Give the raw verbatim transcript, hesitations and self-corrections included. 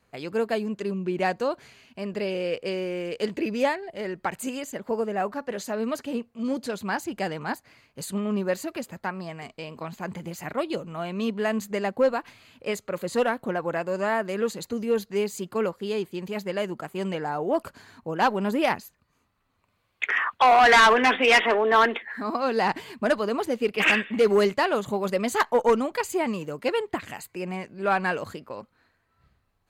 Yo creo que hay un triunvirato entre eh, el Trivial, el Parchís, el juego de la oca, pero sabemos que hay muchos más y que además es un universo que está también en constante desarrollo. Noemí Blanch de la Cueva es profesora, colaboradora de los estudios de Psicología y Ciencias de la Educación de la U O C. Hola, buenos días. Hola, buenos días, Egunon. Hola. Bueno, ¿podemos decir que están de vuelta los juegos de mesa o, o nunca se han ido? ¿Qué ventajas tiene lo analógico?